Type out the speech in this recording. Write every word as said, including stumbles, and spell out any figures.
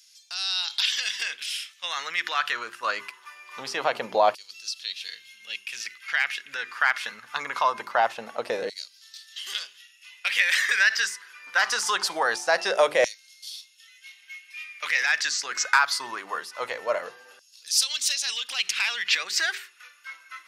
Uh, hold on, let me block it with, like, let me see if I can block it with this picture. Like, because the craption, the craption, I'm going to call it the craption. Okay, there you go. Okay, that just, that just looks worse. That just, okay. Okay, that just looks absolutely worse. Okay, whatever. Someone says I look like Tyler Joseph?